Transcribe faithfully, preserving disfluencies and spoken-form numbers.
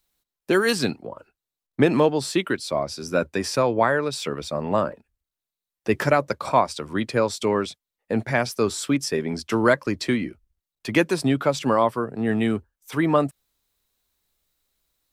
There isn't one. Mint Mobile's secret sauce is that they sell wireless service online. They cut out the cost of retail stores and pass those sweet savings directly to you. To get this new customer offer and your new three-month